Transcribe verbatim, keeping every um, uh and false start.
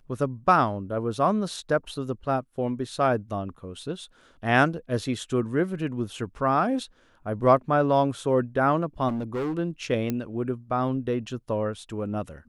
With a bound, I was on the steps of the platform beside Thankosis, and, as he stood riveted with surprise, I brought my long sword down upon the golden chain that would have bound Dejothoris to another.